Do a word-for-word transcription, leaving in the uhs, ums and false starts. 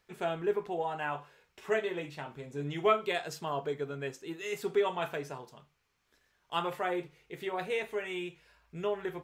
Confirmed, Liverpool are now Premier League champions, and you won't get a smile bigger than this. This will be on my face the whole time. I'm afraid if you are here for any non-Liverpool